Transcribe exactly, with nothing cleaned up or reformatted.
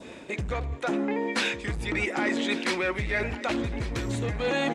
Helicopter, you see the eyes dripping where we enter. So baby,